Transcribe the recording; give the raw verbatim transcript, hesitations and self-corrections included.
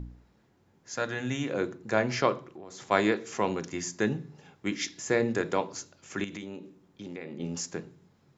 Suddenly a gunshot was fired from a distance, which sent the dogs fleeing in an instant.